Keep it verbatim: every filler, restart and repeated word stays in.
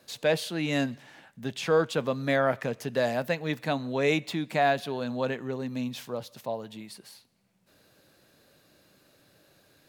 especially in the church of America today. I think we've come way too casual in what it really means for us to follow Jesus.